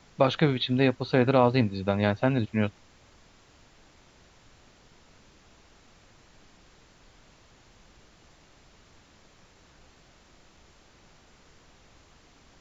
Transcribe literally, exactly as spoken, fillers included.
başka bir biçimde yapılsaydı razıyım diziden. Yani sen ne düşünüyorsun?